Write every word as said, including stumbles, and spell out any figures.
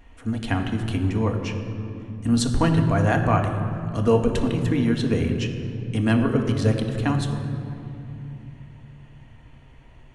from the county of King George, and was appointed by that body, although but twenty-three years of age, a member of the Executive Council.